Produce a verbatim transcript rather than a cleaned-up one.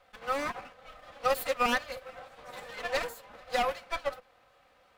No, no se vale, ¿entiendes? Y ahorita los